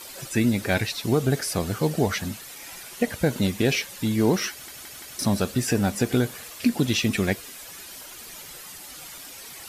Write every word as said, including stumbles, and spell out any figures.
tradycyjnie garść webleksowych ogłoszeń. Jak pewnie wiesz, już są zapisy na cykl kilkudziesięciu lekcji